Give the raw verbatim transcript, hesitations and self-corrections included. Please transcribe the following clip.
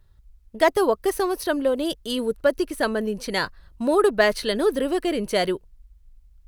గత ఒక్క సంవత్సరంలోనే ఈ ఉత్పత్తికి సంబంధించిన మూడు బ్యాచ్లను ధృవీకరించారు.